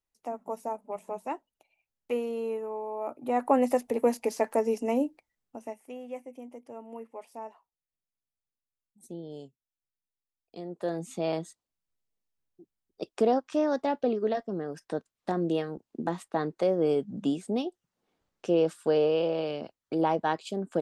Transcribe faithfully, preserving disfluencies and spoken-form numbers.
esta cosa forzosa, pero ya con estas películas que saca Disney, o sea, sí, ya se siente todo muy forzado. Sí. Entonces, creo que otra película que me gustó también bastante de Disney, que fue live action, fue